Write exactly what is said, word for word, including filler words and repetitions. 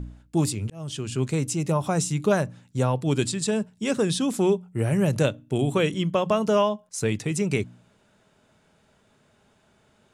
不仅让叔叔可以戒掉坏习惯，腰部的支撑也很舒服，软软的，不会硬邦邦的哦，所以推荐给